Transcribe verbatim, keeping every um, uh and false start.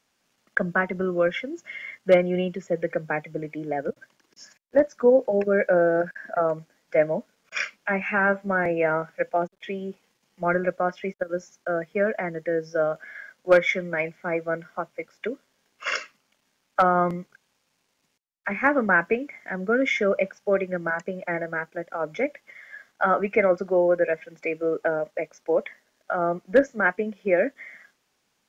compatible versions, then you need to set the compatibility level. Let's go over a um, demo. I have my uh, repository, model repository service uh, here, and it is uh, version nine five one hotfix two. Um, I have a mapping. I'm going to show exporting a mapping and a maplet object. Uh, we can also go over the reference table uh, export. Um, this mapping here,